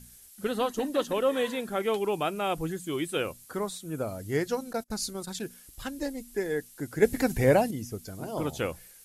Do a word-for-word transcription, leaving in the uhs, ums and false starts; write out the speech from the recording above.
그래서 좀 더 저렴해진 가격으로 만나보실 수 있어요. 그렇습니다. 예전 같았으면 사실 팬데믹 때 그 그래픽카드 대란이 있었잖아요. 그렇죠.